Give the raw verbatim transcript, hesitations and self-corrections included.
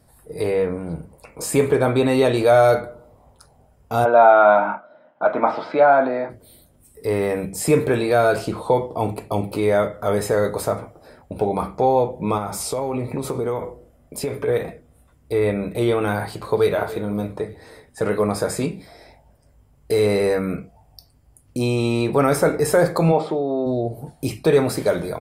Eh, siempre también ella ligada a, la, a temas sociales, eh, siempre ligada al hip hop, aunque, aunque a, a veces haga cosas un poco más pop, más soul incluso, pero siempre eh, ella es una hip hopera, finalmente se reconoce así. Eh, y bueno, esa, esa es como su historia musical, digamos.